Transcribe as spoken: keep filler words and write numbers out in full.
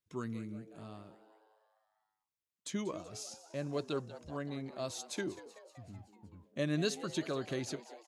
bringing uh, to us and what they're bringing us to. And in this particular case, it,